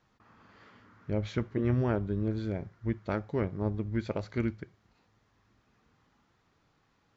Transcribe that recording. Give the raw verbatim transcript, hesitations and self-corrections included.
Я все понимаю, да нельзя быть такой, надо быть раскрытой.